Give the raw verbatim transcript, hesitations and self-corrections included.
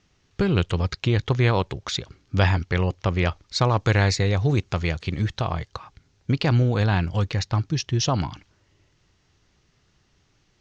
Pöllöt ovat kiehtovia otuksia, vähän pelottavia, salaperäisiä ja huvittaviakin yhtä aikaa. Mikä muu eläin oikeastaan pystyy samaan?